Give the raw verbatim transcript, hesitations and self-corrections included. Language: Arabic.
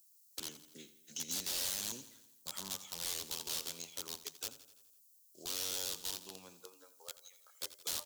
الجديدة يعني. محمد حماية برضه أغانيه حلوة جدا، وبرضه من ضمن المغنيين بحب